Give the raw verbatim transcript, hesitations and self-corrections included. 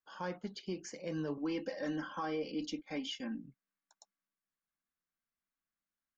Hypertext and the Web in Higher Education.